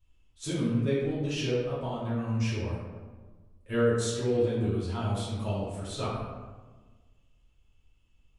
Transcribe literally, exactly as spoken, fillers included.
Soon they pulled the ship up on their own shore. Eric strolled into his house and called for supper.